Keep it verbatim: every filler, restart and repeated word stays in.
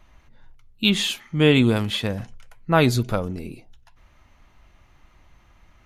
"Iż myliłem się najzupełniej."